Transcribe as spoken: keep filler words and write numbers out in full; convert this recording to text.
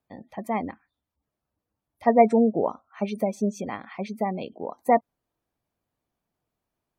嗯，他在哪？他在中国，还是在新西兰，还是在美国？在